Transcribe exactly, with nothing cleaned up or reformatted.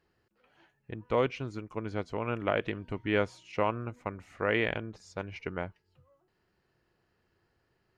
In deutschen Synchronisationen leiht ihm Tobias John von Frey and seine Stimme.